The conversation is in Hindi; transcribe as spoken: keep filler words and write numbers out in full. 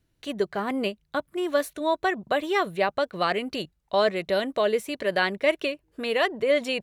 कि दुकान ने अपनी वस्तुओं पर बढ़िया व्यापक वारंटी और रिटर्न पॉलिसी प्रदान करके मेरा दिल जीत